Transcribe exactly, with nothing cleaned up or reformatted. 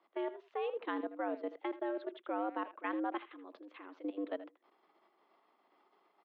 They are the same kind of roses as those which grow about Grandmother Hamilton's house in England.